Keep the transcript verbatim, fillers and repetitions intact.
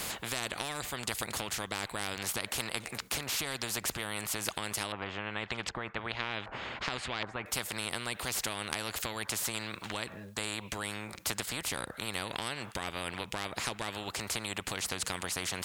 that are from different cultural backgrounds that can can share those experiences on television. And I think it's great that we have housewives like Tiffany and like Crystal, and I look forward to seeing what they bring to the future, you know, on Bravo, and what Bravo, how Bravo will continue to push those conversations